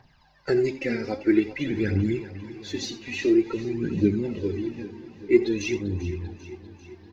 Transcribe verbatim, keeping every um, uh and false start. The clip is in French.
Un écart appelé Pilvernier se situe sur les communes de Mondreville et de Gironville.